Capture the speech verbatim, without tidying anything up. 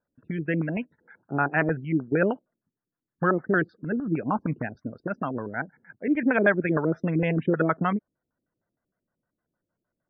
Tuesday night, uh, as you will. We're, of course, this is the Awesome Cast notes. That's not where we're at. You can check out everything at Wrestling Mayhem Show dot com.